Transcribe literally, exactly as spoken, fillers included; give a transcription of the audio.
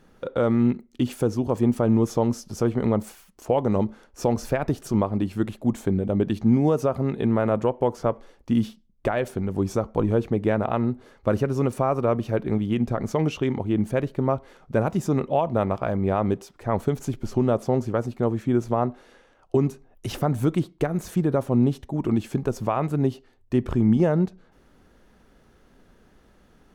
Ähm, ich versuche auf jeden Fall nur Songs, das habe ich mir irgendwann f- vorgenommen, Songs fertig zu machen, die ich wirklich gut finde, damit ich nur Sachen in meiner Dropbox habe, die ich geil finde, wo ich sage, boah, die höre ich mir gerne an, weil ich hatte so eine Phase, da habe ich halt irgendwie jeden Tag einen Song geschrieben, auch jeden fertig gemacht und dann hatte ich so einen Ordner nach einem Jahr mit, keine Ahnung, fünfzig bis hundert Songs, ich weiß nicht genau, wie viele es waren und ich fand wirklich ganz viele davon nicht gut und ich finde das wahnsinnig deprimierend,